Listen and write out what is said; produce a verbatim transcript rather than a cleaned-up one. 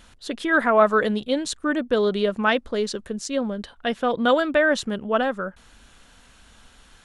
Secure, however, in the inscrutability of my place of concealment, I felt no embarrassment whatever.